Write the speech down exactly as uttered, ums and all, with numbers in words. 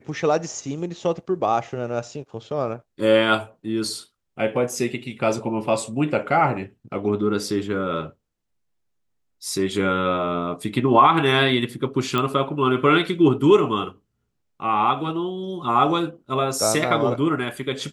puxa lá de cima e ele solta por baixo, né? Não é assim que funciona? É, isso. Aí pode ser que aqui em casa, como eu faço muita carne, a gordura seja, seja, fique no ar, né? E ele fica puxando, vai acumulando. O problema é que gordura, mano, a água não, a água, ela Tá seca na a hora. gordura, né? Fica tipo